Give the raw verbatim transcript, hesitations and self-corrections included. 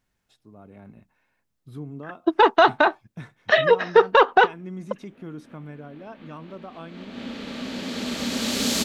açtılar yani. Zoom'da bir yandan kendimizi çekiyoruz kamerayla. Yanda da aynı